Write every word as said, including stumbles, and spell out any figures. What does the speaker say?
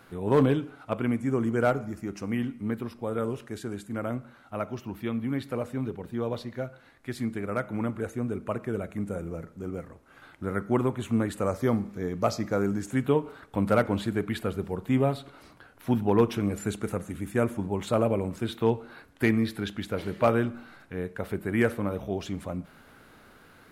O'Donnell ha permitido liberar dieciocho mil metros cuadrados que se destinarán a la construcción de una instalación deportiva básica que se integrará como una ampliación del Parque de la Quinta del, Ber del Berro. Les recuerdo que es una instalación eh, básica del distrito, contará con siete pistas deportivas, fútbol ocho en el césped artificial, fútbol sala, baloncesto, tenis, tres pistas de pádel, eh, cafetería, zona de juegos infantiles.